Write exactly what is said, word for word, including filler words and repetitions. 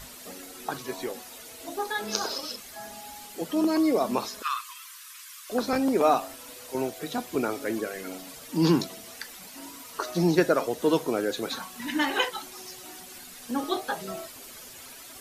味ですよ。お子さんにはどうですか？大人にはマスタード。お子さんには、このケチャップなんかいいんじゃないかな。うん。口に入れたらホットドッグの味がしました。残ったね。